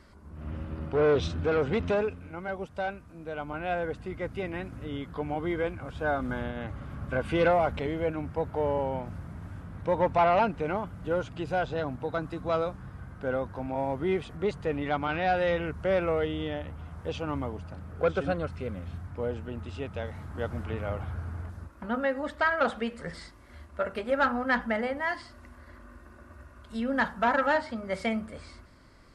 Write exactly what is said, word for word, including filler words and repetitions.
Pues de los Beatles no me gustan de la manera de vestir que tienen y cómo viven, o sea, me refiero a que viven un poco, poco para adelante, ¿no? Yo quizás sea un poco anticuado, pero como visten y la manera del pelo y eh, eso no me gusta. ¿Cuántos sí, años tienes? Pues veintisiete voy a cumplir ahora. No me gustan los Beatles, porque llevan unas melenas y unas barbas indecentes.